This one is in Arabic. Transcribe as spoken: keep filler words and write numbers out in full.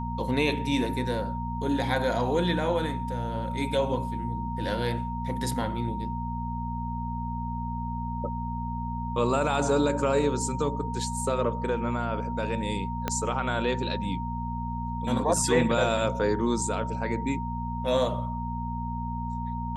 اغنيه جديده كده، قول لي حاجه، او قول لي الاول انت ايه جوك في الم- في الاغاني، تحب تسمع مين وكده؟ والله انا عايز اقول لك رايي، بس انت ما كنتش تستغرب كده ان انا بحب اغاني ايه. الصراحه انا ليا في القديم. انا ام برضه ليا كلثوم في بقى، القديم. فيروز، عارف الحاجات دي. اه.